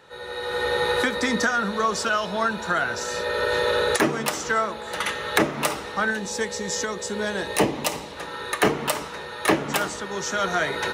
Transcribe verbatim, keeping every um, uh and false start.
fifteen ton Rosell horn press, two inch stroke, one hundred sixty strokes a minute, adjustable shut height.